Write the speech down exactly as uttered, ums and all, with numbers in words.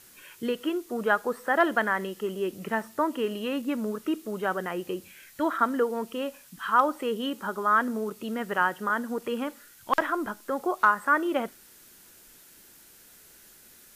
लेकिन पूजा को सरल बनाने के लिए गृहस्थों के लिए ये मूर्ति पूजा बनाई गई। तो हम लोगों के भाव से ही भगवान मूर्ति में विराजमान होते हैं और हम भक्तों को आसानी रहती